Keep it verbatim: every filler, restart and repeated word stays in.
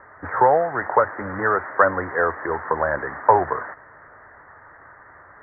Control requesting nearest friendly airfield for landing. Over.